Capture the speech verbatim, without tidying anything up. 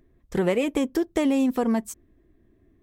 Troverete tutte le informazioni